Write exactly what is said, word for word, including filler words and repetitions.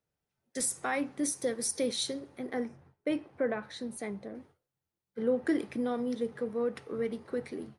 Despite this devastation and a big production center, the local economy recovered very quickly.